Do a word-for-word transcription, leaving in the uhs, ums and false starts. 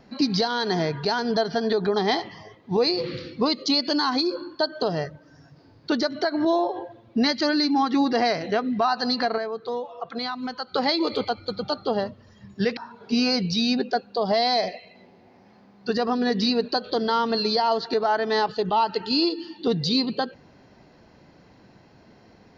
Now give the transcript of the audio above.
की जान है। ज्ञान दर्शन जो गुण है वही वही चेतना ही तत्व है। तो जब तक वो नेचुरली मौजूद है, जब बात नहीं कर रहे वो तो अपने आप में तत्व है ही, वो तो तत्व तो तत्व है। लेकिन ये जीव तत्व है, तो जब हमने जीव तत्व नाम लिया, उसके बारे में आपसे बात की, तो जीव तत्व